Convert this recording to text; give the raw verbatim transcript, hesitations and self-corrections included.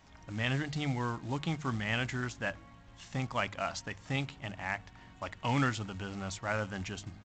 The management team, we're looking for managers that think like us. They think and act like owners of the business rather than just